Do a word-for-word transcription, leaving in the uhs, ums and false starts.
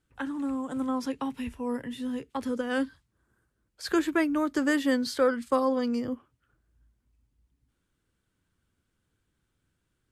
I don't know. And then I was like, I'll pay for it. And she's like, I'll tell Dad. Scotiabank North Division started following you.